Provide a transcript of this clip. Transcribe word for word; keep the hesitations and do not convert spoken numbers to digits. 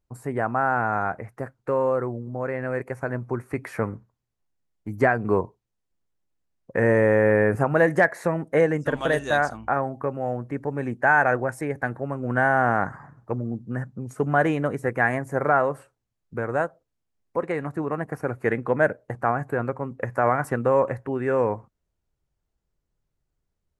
¿Cómo se llama este actor, un moreno, el que sale en Pulp Fiction y Django? Eh, Samuel L. Jackson, él Samuel L. interpreta Jackson. a un como un tipo militar, algo así. Están como en una, como un, un un submarino y se quedan encerrados, ¿verdad? Porque hay unos tiburones que se los quieren comer. Estaban estudiando con, estaban haciendo estudios